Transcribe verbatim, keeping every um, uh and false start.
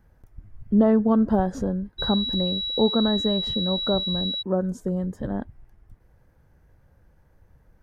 No one person, company, organisation or government runs the Internet.